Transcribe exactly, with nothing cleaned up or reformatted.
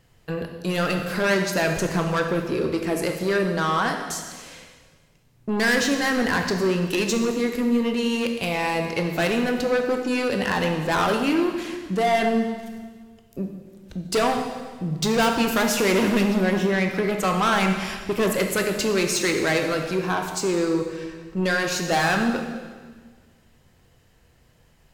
you know, encourage them to come work with you, because if you're not nourishing them and actively engaging with your community and inviting them to work with you and adding value, then don't do not be frustrated when you are hearing crickets online, because it's like a two-way street, right? Like, you have to nourish them